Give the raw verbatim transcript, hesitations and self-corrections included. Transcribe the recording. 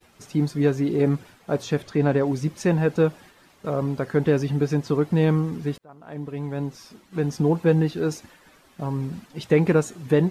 des Teams, wie er sie eben als Cheftrainer der U siebzehn hätte. Ähm, da könnte er sich ein bisschen zurücknehmen, sich dann einbringen, wenn es notwendig ist. Ähm, ich denke, dass wenn